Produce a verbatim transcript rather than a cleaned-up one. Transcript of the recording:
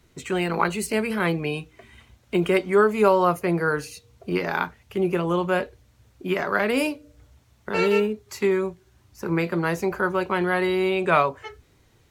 Miss Juliana, why don't you stand behind me and get your viola fingers. Yeah. Can you get a little bit? Yeah. Ready? Ready? Two. So make them nice and curved like mine. Ready? Go.